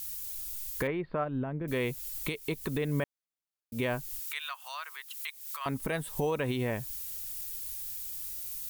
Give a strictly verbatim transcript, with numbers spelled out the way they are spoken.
ਕਈ ਸਾਲ ਲੰਘ ਗਏ ਕਿ ਇੱਕ ਦਿਨ ਮੈਂ ਗਿਆ ਕਿ ਲਾਹੌਰ ਵਿੱਚ ਇੱਕ ਕਾਨਫਰੰਸ ਹੋ ਰਹੀ ਹੈ।